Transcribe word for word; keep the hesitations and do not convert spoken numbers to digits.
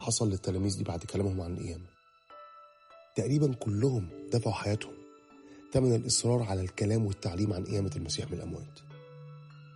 حصل للتلاميذ دي بعد كلامهم عن القيامة. تقريبا كلهم دفعوا حياتهم ثمن الإصرار على الكلام والتعليم عن قيامة المسيح من الأموات.